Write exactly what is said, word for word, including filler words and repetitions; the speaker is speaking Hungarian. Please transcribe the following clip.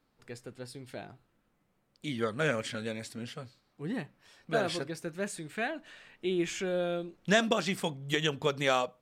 podcastet veszünk fel. Így van, nagyon jól csinálod, Jani, ezt a műsor. Ugye? Bele podcastet veszünk fel, és... Uh... Nem Bazsi fog gyönyomkodni a